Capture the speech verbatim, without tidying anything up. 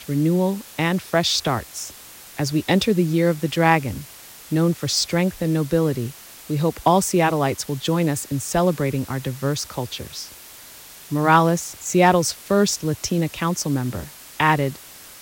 renewal, and fresh starts. As we enter the Year of the Dragon, known for strength and nobility, we hope all Seattleites will join us in celebrating our diverse cultures. Morales, Seattle's first Latina council member, added,